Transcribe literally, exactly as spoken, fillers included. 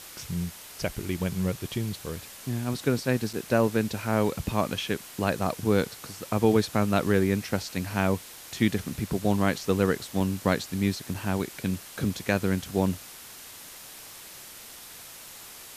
and separately went and wrote the tunes for it. Yeah, I was going to say, does it delve into how a partnership like that works? Because I've always found that really interesting, how two different people, one writes the lyrics, one writes the music, and how it can come together into one.